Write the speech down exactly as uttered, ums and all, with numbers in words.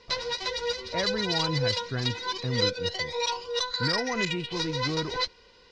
Everyone has strengths and weaknesses. No one is equally good